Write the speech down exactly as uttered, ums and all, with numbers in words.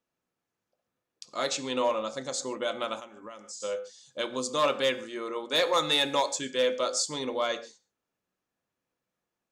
I actually went on and I think I scored about another one hundred runs, so it was not a bad review at all. That one there, not too bad, but swinging away.